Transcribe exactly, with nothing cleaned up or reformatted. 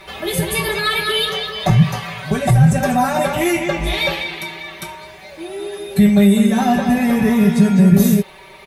बोले सच्चे दरबार की, बोले सच्चे दरबार की कि मैया तेरे चुनरी